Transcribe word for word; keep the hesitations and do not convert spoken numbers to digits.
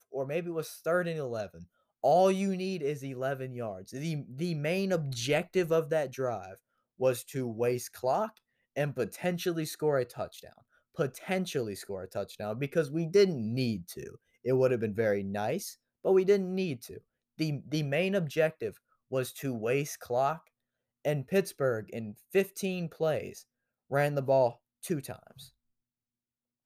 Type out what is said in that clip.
or maybe it was third and eleven. All you need is eleven yards. The, the main objective of that drive was to waste clock and potentially score a touchdown. Potentially score a touchdown because we didn't need to. It would have been very nice, but we didn't need to. The, the main objective was to waste clock, and Pittsburgh in fifteen plays ran the ball two times.